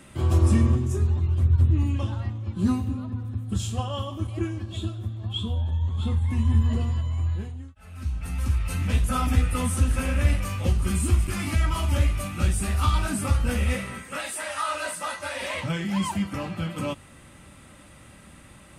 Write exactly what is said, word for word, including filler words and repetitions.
Met dan met onze gereed, opgezocht de hemel breed. Wij zijn alles wat hij heeft, wij zijn alles wat hij heeft. Hij is die brand en brand.